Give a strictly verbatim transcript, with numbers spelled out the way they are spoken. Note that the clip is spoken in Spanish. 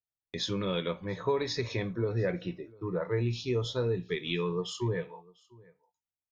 Es uno de los mejores ejemplos de arquitectura religiosa del período suevo.